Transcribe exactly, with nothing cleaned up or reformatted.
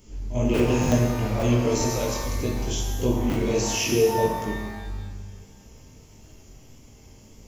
On the other hand, higher prices are expected to stop U S shale output.